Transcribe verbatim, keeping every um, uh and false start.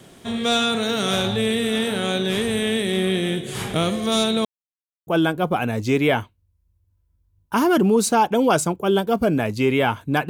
Ƙwallon ƙafa a Najeriya. Ahmed Musa ɗan wasan ƙwallon ƙafar Najeriya na